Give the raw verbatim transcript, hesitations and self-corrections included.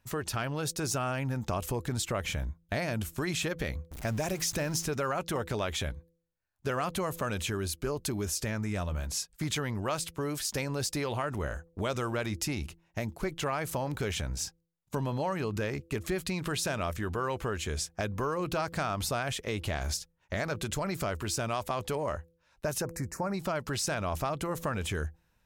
for timeless design and thoughtful construction, and free shipping, and that extends to their outdoor collection. Their outdoor furniture is built to withstand the elements, featuring rust-proof stainless steel hardware, weather-ready teak, and quick-dry foam cushions. For Memorial Day, get fifteen percent off your Burrow purchase at burrow.com slash ACAST and up to twenty-five percent off outdoor. That's up to twenty-five percent off outdoor furniture